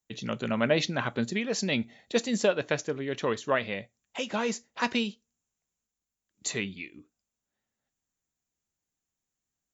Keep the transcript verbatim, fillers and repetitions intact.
original denomination that happens to be listening. Just insert the festival of your choice right here. Hey guys, happy to you.